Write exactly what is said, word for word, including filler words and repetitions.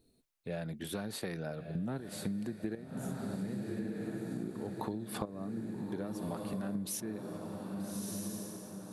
Yani güzel şeyler bunlar. Şimdi direkt hani okul falan biraz makinemsi